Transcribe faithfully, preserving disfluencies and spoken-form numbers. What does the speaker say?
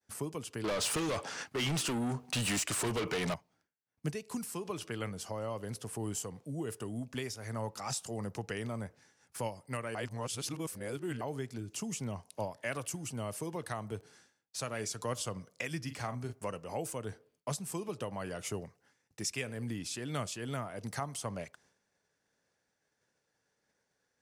fodboldspilleres fødder hver eneste uge de jyske fodboldbaner. Men det er ikke kun fodboldspillernes højre og venstre fod, som uge efter uge blæser hen over græsstråene på banerne. For når der i også sluttet afviklet tusinder og er der tusinder af fodboldkampe, så er der i så godt som alle de kampe, hvor der er behov for det, også en fodbolddommer i aktion. Det sker nemlig sjældnere og sjældnere, at en kamp, som er